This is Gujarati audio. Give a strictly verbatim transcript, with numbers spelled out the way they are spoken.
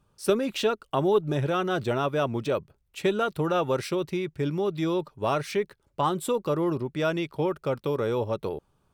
સમીક્ષક અમોદ મેહરાના જણાવ્યા મુજબ, છેલ્લા થોડા વર્ષોથી ફિલ્મોદ્યોગ વાર્ષિક પાંચસો કરોડ રૂપિયાની ખોટ કરતો રહ્યો હતો.